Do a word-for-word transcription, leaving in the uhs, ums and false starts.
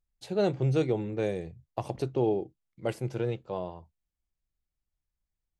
최근에 본 적이 없는데, 아, 갑자기 또 말씀 들으니까